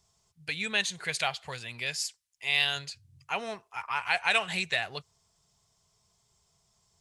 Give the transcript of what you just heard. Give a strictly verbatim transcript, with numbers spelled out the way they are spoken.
but you mentioned Kristaps Porzingis, and I won't. I, I I don't hate that. Look,